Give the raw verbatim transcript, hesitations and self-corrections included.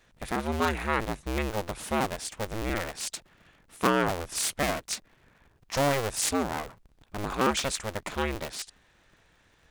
if ever my hand hath mingled the farthest with the nearest, fire with spirit, joy with sorrow, and the harshest with the kindest,